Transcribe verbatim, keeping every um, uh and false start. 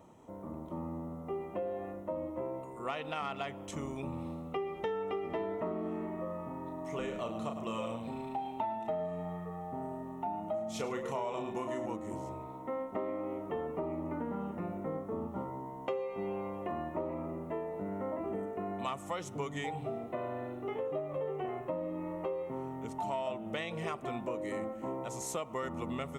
Right now I'd like to play a couple of, shall we call them boogie woogies. My first boogie is called Binghamton Boogie. That's a suburb of Memphis.